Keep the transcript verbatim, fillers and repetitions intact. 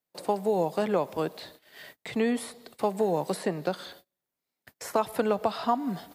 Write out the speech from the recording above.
for våre lovbrudd, knust for våre synder. Straffen lå på ham